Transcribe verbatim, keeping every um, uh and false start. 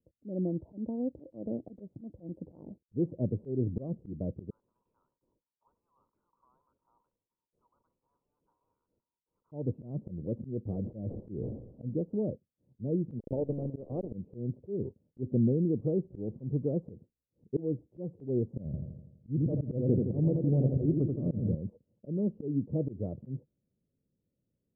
Minimum ten dollars per order. Additional term supply. This episode is brought to you by Progressive Insurance. Call the shots on what's in your podcast queue. And guess what? Now you can call them on your auto insurance too, with the Name Your Price tool from Progressive. It works just the way it sounds. You tell Progressive how much you want to pay for car insurance, and they'll show you coverage options